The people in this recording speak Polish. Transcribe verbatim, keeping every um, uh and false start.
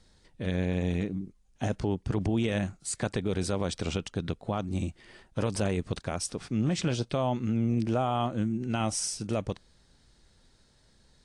Apple próbuje skategoryzować troszeczkę dokładniej rodzaje podcastów. Myślę, że to dla nas, dla podcastów,